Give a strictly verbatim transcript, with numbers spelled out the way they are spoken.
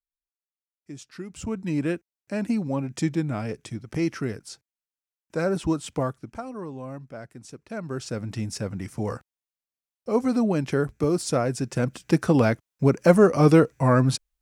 His troops would need it, and he wanted to deny it to the Patriots. That is what sparked the powder alarm back in September seventeen seventy-four. Over the winter, both sides attempted to collect whatever other arms